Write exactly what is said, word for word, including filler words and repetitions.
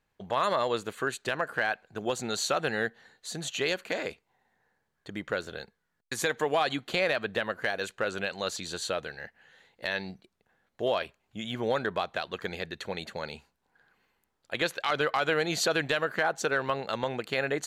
Obama was the first Democrat that wasn't a Southerner since J F K to be president. They said for a while, you can't have a Democrat as president unless he's a Southerner. And boy, you even wonder about that looking ahead to twenty twenty. I guess, are there are there any Southern Democrats that are among among the candidates?